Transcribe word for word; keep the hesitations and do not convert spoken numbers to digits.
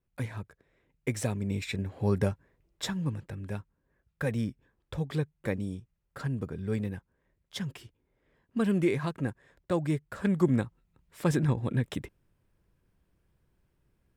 ꯑꯩꯍꯥꯛ ꯑꯦꯛꯖꯥꯃꯤꯅꯦꯁꯟ ꯍꯣꯜꯗ ꯆꯪꯕ ꯃꯇꯝꯗ ꯀꯔꯤ ꯊꯣꯛꯂꯛꯀꯅꯤ ꯈꯟꯕꯒ ꯂꯣꯏꯅꯅ ꯆꯪꯈꯤ ꯃꯔꯝꯗꯤ ꯑꯩꯍꯥꯛꯅ ꯇꯧꯒꯦ ꯈꯟꯒꯨꯝꯅ ꯐꯖꯅ ꯍꯣꯠꯅꯈꯤꯗꯦ ꯫